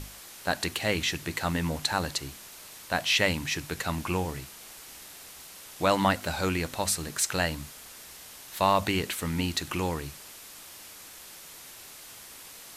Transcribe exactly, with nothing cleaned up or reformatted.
that decay should become immortality, that shame should become glory. Well might the holy apostle exclaim, "Far be it from me to glory,